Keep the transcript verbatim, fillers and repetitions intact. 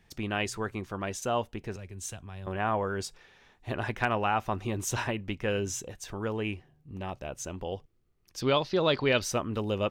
It's be nice working for myself because I can set my own hours. And I kind of laugh on the inside because it's really not that simple. So we all feel like we have something to live up